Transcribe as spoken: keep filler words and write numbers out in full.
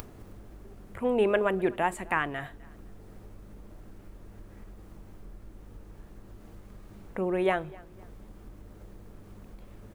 พรุ่งนี้มันวันหยุดราชการนะรู้หรือยัง